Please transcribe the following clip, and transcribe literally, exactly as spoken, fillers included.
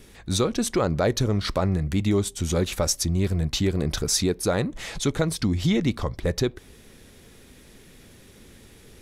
Solltest du an weiteren spannenden Videos zu solch faszinierenden Tieren interessiert sein, so kannst du hier die komplette